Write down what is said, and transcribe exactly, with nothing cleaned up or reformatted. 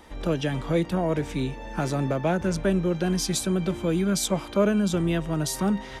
تا جنگ‌های تعارفی از آن به بعد از بین بردن سیستم دفاعی و ساختار نظامی افغانستان